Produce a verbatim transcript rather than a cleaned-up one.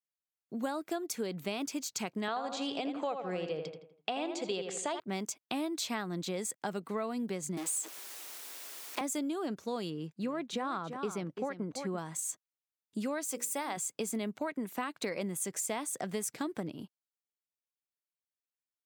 Welcome to Advantage Technology Incorporated and to the excitement and challenges of a growing business. As a new employee, your job, your job is, important is important to us. Your success is an important factor in the success of this company.